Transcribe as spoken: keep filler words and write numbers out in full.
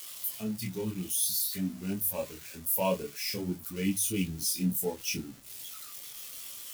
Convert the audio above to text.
Antigonus' grandfather and father showed great swings in fortune.